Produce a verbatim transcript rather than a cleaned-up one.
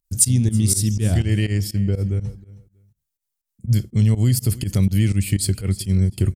картинами себя. Галерея себя, да. У него выставки, там, движущиеся картины, Кир...